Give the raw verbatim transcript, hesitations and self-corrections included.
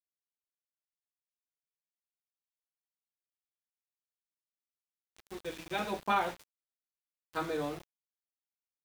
Delegado Park Cameron